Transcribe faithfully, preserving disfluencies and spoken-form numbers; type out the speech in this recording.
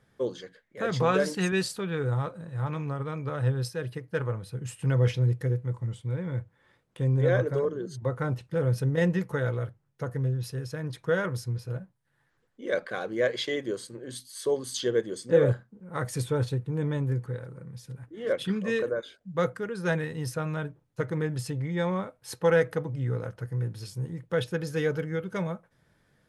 olacak. Yani Tabii bazısı şimdiden hevesli oluyor. Ha- hanımlardan daha hevesli erkekler var mesela. Üstüne başına dikkat etme konusunda değil mi? Kendine yani bakan doğru diyorsun. bakan tipler var. Mesela mendil koyarlar takım elbiseye. Sen hiç koyar mısın mesela? Yok abi ya şey diyorsun üst sol üst cebe diyorsun değil Evet, mi? aksesuar şeklinde mendil koyarlar mesela. Yok o Şimdi kadar. bakıyoruz da hani insanlar takım elbise giyiyor ama spor ayakkabı giyiyorlar takım elbisesine. İlk başta biz de yadırgıyorduk ama